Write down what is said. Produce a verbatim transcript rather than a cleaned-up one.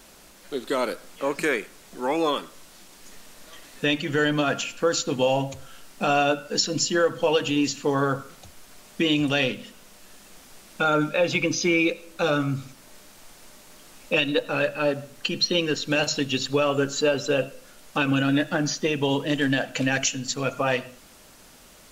We've got it. Okay, roll on. Thank you very much. First of all, uh, sincere apologies for being late. Uh, as you can see, um, and I, I keep seeing this message as well that says that I'm on an unstable internet connection. So if I